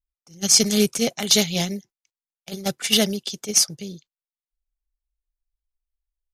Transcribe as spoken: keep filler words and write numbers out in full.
De nationalité algérienne, elle n'a plus jamais quitté son pays.